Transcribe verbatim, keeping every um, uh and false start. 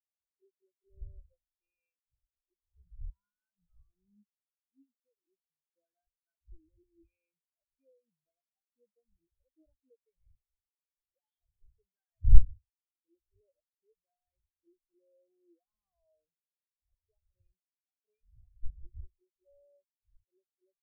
एक मतलब उसके उसके बाद हम फिर से एक बड़ा सा चूल्हा लेंगे और फिर उस बड़ा के ऊपर हम ऐसे रख लेते हैं। वाह कैसे गाइस, चलो चलो ओके गाइस, चलो चलो वाह अब क्या करें क्या करें हाँ चलो चलो चलो चलो चलो